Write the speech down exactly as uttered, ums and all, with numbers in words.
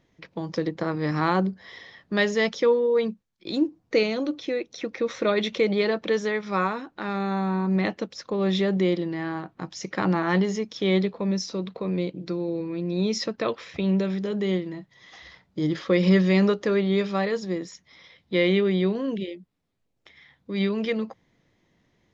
que ponto ele estava errado, mas é que eu en- entendo que, que o que o Freud queria era preservar a metapsicologia dele, né? A, a psicanálise que ele começou do, come, do início até o fim da vida dele, né? E ele foi revendo a teoria várias vezes. E aí o Jung, o Jung no